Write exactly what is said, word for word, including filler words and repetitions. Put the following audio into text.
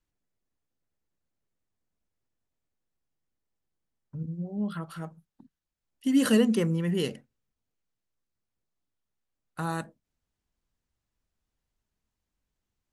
โอ้ครับครับพี่พี่เคยเล่นเกมนี้ไหมพี่อ่า